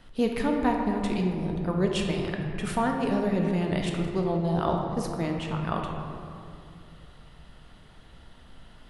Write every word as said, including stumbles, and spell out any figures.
He had come back now to England, a rich man, to find the other had vanished with little Nell, his grandchild.